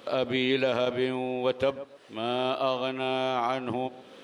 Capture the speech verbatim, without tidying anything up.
أبي لهب وتب ما أغنى عنه